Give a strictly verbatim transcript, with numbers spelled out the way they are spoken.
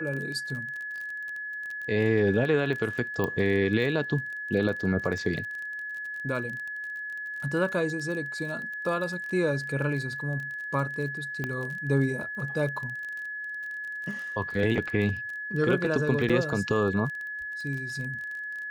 hablar de esto. Eh, dale, dale, perfecto. Eh, léela tú, léela tú, me pareció bien. Dale. Entonces acá dice selecciona todas las actividades que realizas como parte de tu estilo de vida otaku. Ok, ok. Yo creo Creo que que las tú hago cumplirías con todas. todos, ¿no? Sí, sí, sí.